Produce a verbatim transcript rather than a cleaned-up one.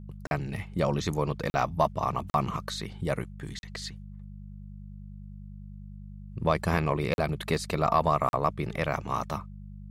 tänne ja olisi voinut elää vapaana vanhaksi ja ryppyiseksi. Vaikka hän oli elänyt keskellä avaraa Lapin erämaata,